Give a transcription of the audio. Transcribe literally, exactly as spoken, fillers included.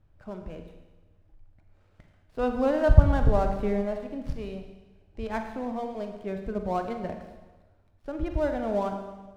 homepage. So I've loaded up on my blogs here, and as you can see, the actual home link goes to the blog index. Some people are going to want